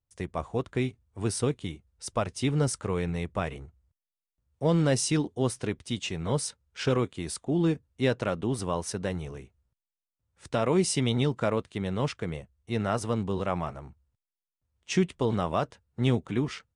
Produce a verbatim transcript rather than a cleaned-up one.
С походкой, высокий, спортивно скроенный парень. Он носил острый птичий нос, широкие скулы и от роду звался Данилой. Второй семенил короткими ножками и назван был Романом. Чуть полноват, неуклюж,